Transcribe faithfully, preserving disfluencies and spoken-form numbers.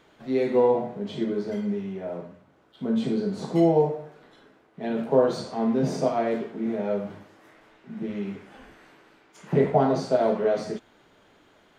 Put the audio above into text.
Diego when she was in the uh, when she was in school, and of course on this side we have the Tijuana style dress.